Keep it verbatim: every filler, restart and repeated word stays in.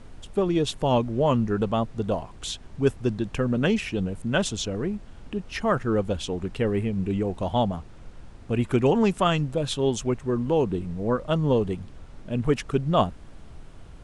Phileas Fogg wandered about the docks, with the determination, if necessary, to charter a vessel to carry him to Yokohama. But he could only find vessels which were loading or unloading, and which could not